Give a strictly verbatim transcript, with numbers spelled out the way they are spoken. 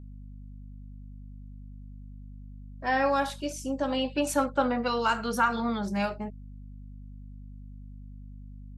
É, eu acho que sim, também pensando também pelo lado dos alunos, né? Eu